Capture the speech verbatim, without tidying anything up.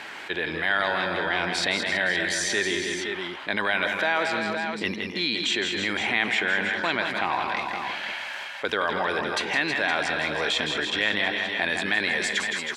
in Maryland, around Saint Mary's City, and around a thousand in each of New Hampshire and Plymouth Colony. But there are more than ten thousand English in Virginia, and as many as